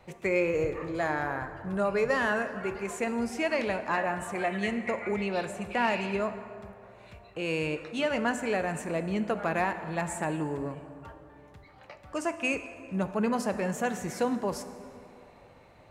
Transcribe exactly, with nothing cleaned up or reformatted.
Este, la novedad de que se anunciara el arancelamiento universitario eh, y además el arancelamiento para la salud. Cosas que nos ponemos a pensar si son posibles.